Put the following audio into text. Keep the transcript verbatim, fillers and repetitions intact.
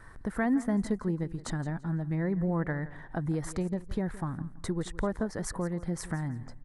The friends then took leave of each other on the very border of the estate of Pierrefonds, to which Porthos escorted his friend.